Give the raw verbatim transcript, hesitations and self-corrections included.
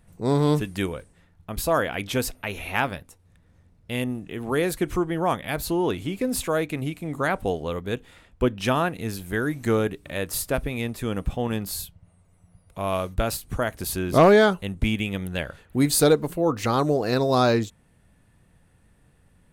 mm-hmm. to do it. I'm sorry, I just I haven't. And Reyes could prove me wrong. Absolutely, he can strike and he can grapple a little bit, but John is very good at stepping into an opponent's uh, best practices. Oh yeah, and beating him there. We've said it before. John will analyze